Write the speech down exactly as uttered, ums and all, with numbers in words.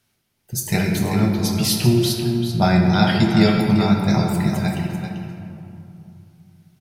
Das Territorium des Bistums war in Archidiakonate aufgeteilt.